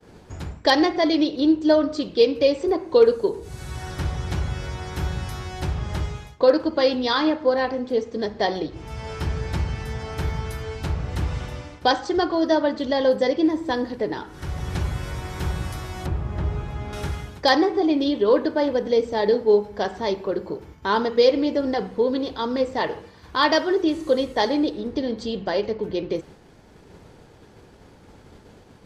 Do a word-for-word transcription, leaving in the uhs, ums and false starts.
కన్నతల్లిని ఇంట్లోంచి గెంటేసిన కొడుకు కొడుకుపై న్యాయ పోరాటం చేస్తున్న తల్లి. పశ్చిమ గోదావరి జిల్లాలో జరిగిన సంఘటన. కన్నతల్లిని రోడ్డుపై వదిలేశాడు ఓ కసాయి కొడుకు. ఆమె పేరు మీద ఉన్న భూమిని అమ్మేశాడు. ఆ డబ్బును తీసుకుని తల్లిని ఇంటి నుంచి బయటకు గెంటేశాడు.